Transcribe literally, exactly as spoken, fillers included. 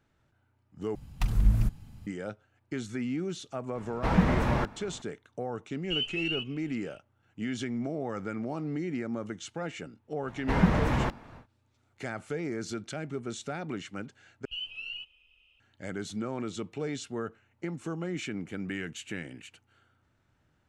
The media is the use of a variety of artistic or communicative media, using more than one medium of expression or communication. Cafe is a type of establishment that and is known as a place where information can be exchanged.